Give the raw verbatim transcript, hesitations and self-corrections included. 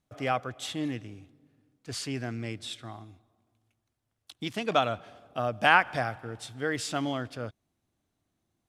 the opportunity to see them made strong. You think about a, a backpacker, it's very similar to